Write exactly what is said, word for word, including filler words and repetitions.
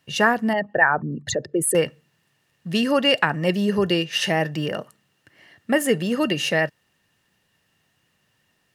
Žádné právní předpisy. Výhody a nevýhody share deal. Mezi výhody share